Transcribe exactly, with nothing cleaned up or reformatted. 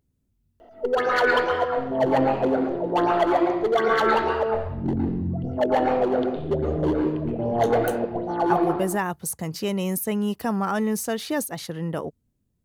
A gobe za a fuskanci yanayin sanyi kan ma'aunin Celsius ashirin da uku.